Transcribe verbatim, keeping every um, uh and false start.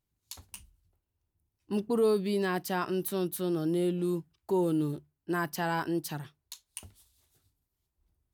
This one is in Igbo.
Mkpụrụ obi na-acha ntụ ntụ nọ n'elu koonu na-achara nchara.